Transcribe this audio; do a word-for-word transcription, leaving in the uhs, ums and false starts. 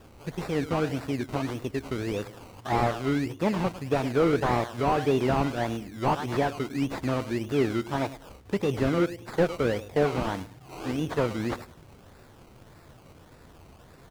artificial intelligence through the content tutorials. Uh, we don't have to then worry about what they learn and what exactly each node will do. We kind of put a generic separate program in each of these